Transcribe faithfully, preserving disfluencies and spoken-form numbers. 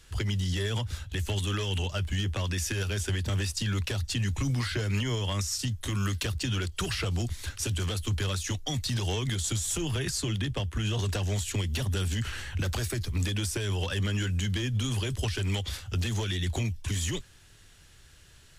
Après-midi hier, les forces de l'ordre appuyées par des C R S avaient investi le quartier du Clos-Bouchet à Niort ainsi que le quartier de la Tour-Chabot. Cette vaste opération anti-drogue se serait soldée par plusieurs interventions et gardes à vue. La préfète des Deux-Sèvres, Emmanuelle Dubé, devrait prochainement dévoiler les conclusions